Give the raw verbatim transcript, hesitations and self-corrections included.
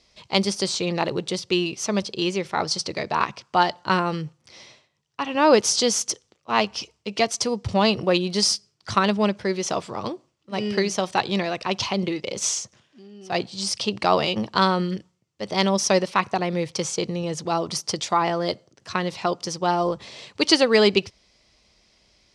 and just assume that it would just be so much easier if I was just to go back. But um, I don't know. It's just like it gets to a point where you just kind of want to prove yourself wrong, like mm. prove yourself that, you know, like I can do this. Mm. So I just keep going. Um, but then also the fact that I moved to Sydney as well, just to trial it, kind of helped as well, which is a really big